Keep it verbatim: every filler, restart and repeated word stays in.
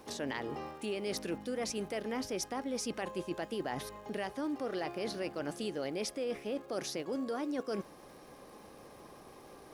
personal. Tiene estructuras internas estables y participativas, razón por la que es reconocido en este eje por segundo año con